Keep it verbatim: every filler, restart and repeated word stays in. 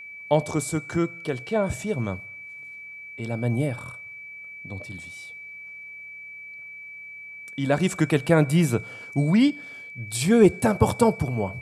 entre ce que quelqu'un affirme et la manière dont il vit. Il arrive que quelqu'un dise « Oui, Dieu est important pour moi ».